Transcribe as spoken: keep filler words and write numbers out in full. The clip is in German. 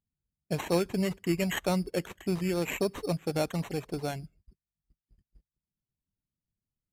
Es sollte nicht Gegenstand exklusiver Schutz- und Verwertungsrechte sein.